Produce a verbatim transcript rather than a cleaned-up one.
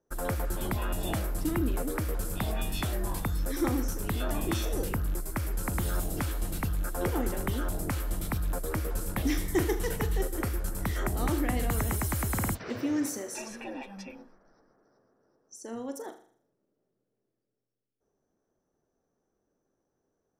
Join you? Oh, sweetie, don't be silly. You know I don't eat. Alright, alright. If you insist. So, what's up?